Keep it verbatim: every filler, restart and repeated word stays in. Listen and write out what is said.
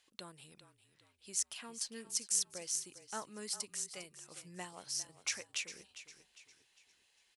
on him. His countenance expressed the utmost extent of malice and treachery.